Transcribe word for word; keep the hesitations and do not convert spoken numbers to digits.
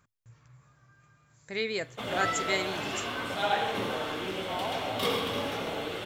привет, рад тебя видеть.